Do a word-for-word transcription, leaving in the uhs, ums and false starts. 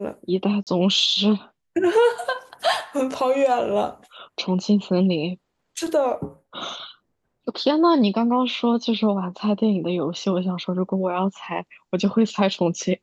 了，一代宗师，我们跑远了。重庆森林。是的，天呐，你刚刚说就是玩猜电影的游戏，我想说，如果我要猜，我就会猜重庆。